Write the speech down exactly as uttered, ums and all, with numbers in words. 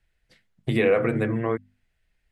y querer aprender un nuevo.